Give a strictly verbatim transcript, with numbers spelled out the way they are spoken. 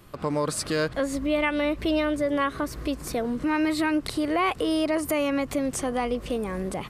Pomorskie. Zbieramy pieniądze na hospicjum. Mamy żonkile i rozdajemy tym, co dali pieniądze.